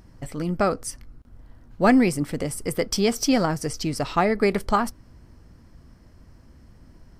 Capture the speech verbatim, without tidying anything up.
ethylene boats. One reason for this is that T S T allows us to use a higher grade of plastic